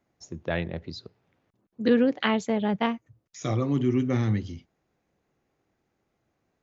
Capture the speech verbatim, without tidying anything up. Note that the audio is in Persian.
در این اپیزود. درود، عرض ارادت. سلام و درود به همگی.